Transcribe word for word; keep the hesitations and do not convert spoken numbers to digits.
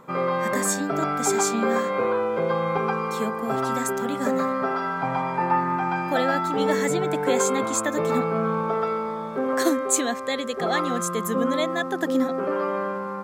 私にとって写真は記憶を引き出すトリガーなの。これは君が初めて悔し泣きした時の、こっちは二人で川に落ちてずぶ濡れになった時の